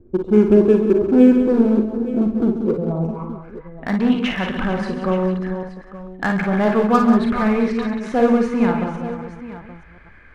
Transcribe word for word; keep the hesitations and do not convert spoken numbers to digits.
The two brothers were playful and feasted alike, and each had a purse of gold, and whenever one was praised, so was the other.